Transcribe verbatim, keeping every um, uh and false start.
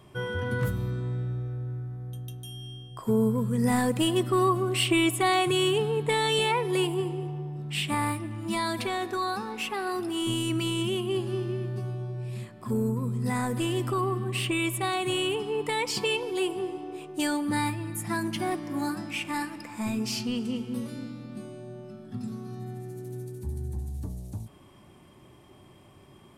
古老的故事在你的眼里闪耀着多少秘密，古老的故事在你的心里又埋藏着多少叹息。